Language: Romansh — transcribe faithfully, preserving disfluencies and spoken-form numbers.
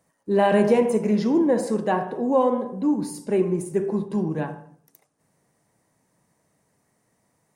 La regenza grischuna ha surdat uonn dus premis da cultura.